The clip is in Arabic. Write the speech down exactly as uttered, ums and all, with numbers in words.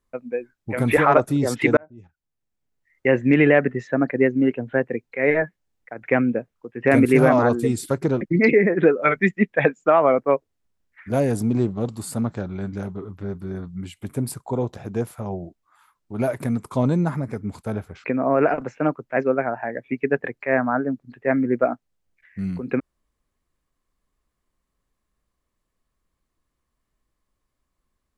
كان وكان في في حركه، قراطيس كان في كده بقى. فيها. يا زميلي لعبه السمكه دي يا زميلي كان فيها تركايه، كانت جامده. كنت كان تعمل ايه بقى فيها يا معلم؟ قراطيس، فاكر ال... القراطيس دي بتاعت السبع بلاطات. لا يا زميلي، برضو السمكة اللي اللي ب... ب... ب... مش بتمسك كرة وتحدفها و... ولا كانت قوانيننا احنا كانت مختلفة كان شوية. اه لا، بس انا كنت عايز اقول لك على حاجه في كده تركايه يا معلم. كنت تعمل ايه بقى؟ امم. كنت